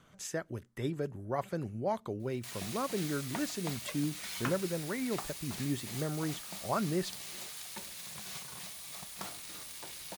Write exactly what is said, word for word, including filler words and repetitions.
Set with David Ruffin, Walk Away From Love, and you're listening to Remember Then Radio, Pepe's Music Memories on this